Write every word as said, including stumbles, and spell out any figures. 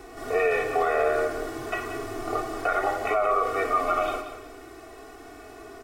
Eh, pues, pues tenemos claro los días donde nos